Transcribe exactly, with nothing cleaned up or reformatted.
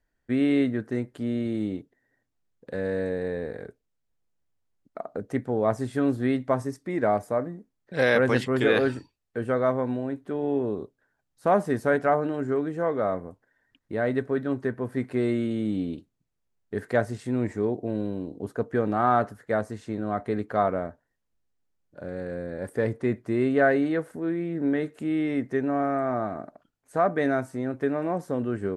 vídeo, tem que, eh, tipo, assistir uns vídeos pra se inspirar, sabe? É, Por pode exemplo, eu, jo- crer. eu, eu jogava muito. Só assim, só entrava no jogo e jogava. E aí depois de um tempo eu fiquei. Eu fiquei assistindo um jogo, um, os campeonatos, fiquei assistindo aquele cara eh, F R T T, e aí eu fui meio que tendo uma. Sabendo assim, eu tendo uma noção do jogo.